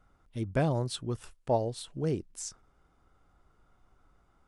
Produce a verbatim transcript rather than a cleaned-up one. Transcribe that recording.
A balance with false weights.